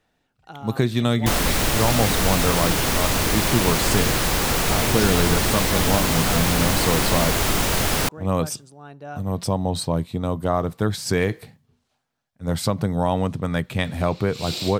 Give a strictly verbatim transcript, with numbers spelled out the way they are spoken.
Um, because, you know, you, you almost wonder, like, uh, these people are sick. Uh, clearly, there's something wrong with them, you know? So it's like, Great I know it's, lined up. I know it's almost like, you know, God, if they're sick and there's something wrong with them and they can't help it, like, what